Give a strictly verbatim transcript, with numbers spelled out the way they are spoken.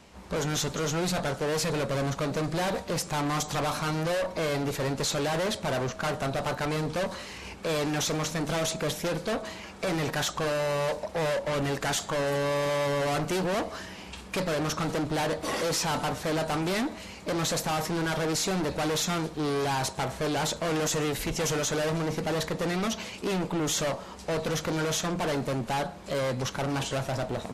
Pues nosotros, Luis, aparte de ese que lo podemos contemplar, estamos trabajando en diferentes solares para buscar tanto aparcamiento. Eh, nos hemos centrado, sí que es cierto, en el casco o, o en el casco antiguo, que podemos contemplar esa parcela también. Hemos estado haciendo una revisión de cuáles son las parcelas o los edificios o los solares municipales que tenemos, incluso otros que no lo son, para intentar eh, buscar unas plazas de alojamiento.